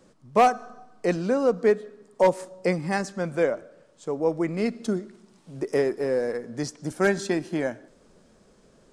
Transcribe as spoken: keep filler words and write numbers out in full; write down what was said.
but a little bit of enhancement there. So what we need to uh, uh, dis differentiate here